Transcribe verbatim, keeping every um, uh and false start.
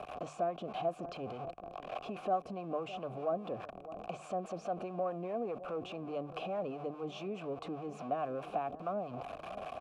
The sergeant hesitated. He felt an emotion of wonder, a sense of something more nearly approaching the uncanny than was usual to his matter-of-fact mind.